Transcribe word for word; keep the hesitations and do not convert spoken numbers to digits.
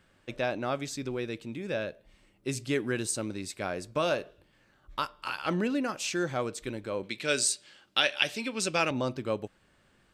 like that. And obviously the way they can do that is get rid of some of these guys. But I, I'm really not sure how it's going to go, because I, I think it was about a month ago before